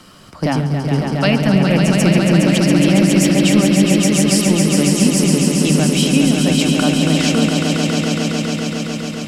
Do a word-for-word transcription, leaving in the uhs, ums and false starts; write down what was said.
Поэтому, родители, я здесь хочу ответить за слово родителей, и вообще я хочу как большой